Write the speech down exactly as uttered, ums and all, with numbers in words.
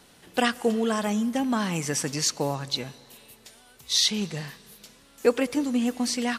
para acumular ainda mais essa discórdia. Chega, eu pretendo me reconciliar